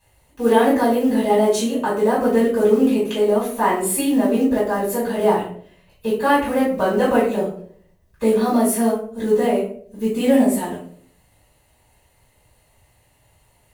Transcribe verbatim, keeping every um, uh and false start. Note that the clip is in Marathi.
पुराणकालीन घड्याळाची अदलाबदल करून घेतलेलं फॅन्सी नवीन प्रकारचं घड्याळ एका आठवड्यात बंद पडलं तेव्हा माझं हृदय वितीर्ण झालं.